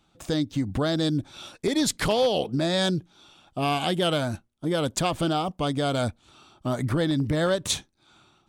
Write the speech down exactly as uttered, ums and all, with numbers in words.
Thank you, Brennan. It is cold, man. Uh, I gotta, I gotta toughen up. I gotta uh, grin and bear it.